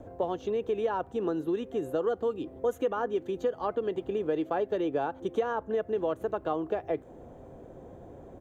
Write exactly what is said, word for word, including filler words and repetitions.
पहुंचने के लिए आपकी मंजूरी की जरूरत होगी। उसके बाद ये फीचर ऑटोमेटिकली वेरीफाई करेगा कि क्या आपने अपने व्हाट्सएप अकाउंट का